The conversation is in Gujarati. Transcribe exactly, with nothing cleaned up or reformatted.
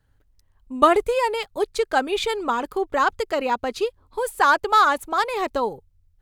બઢતી અને ઉચ્ચ કમિશન માળખું પ્રાપ્ત કર્યા પછી હું સાતમા આસમાને હતો.